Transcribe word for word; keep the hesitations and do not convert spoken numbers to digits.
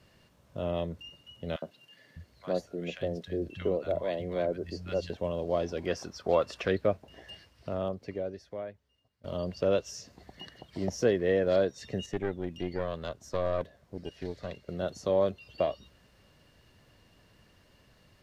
Um, you know, most of the machines do, do it that way anyway, but that's just one of the ways, I guess it's why it's cheaper um, to go this way. Um, so that's, you can see there though, it's considerably bigger on that side with the fuel tank than that side, but